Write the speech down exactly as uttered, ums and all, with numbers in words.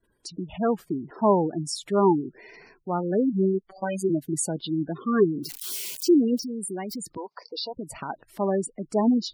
to be healthy, whole and strong, while leaving the poison of misogyny behind. Tim Minton's latest book, The Shepherd's Hut, follows a damaged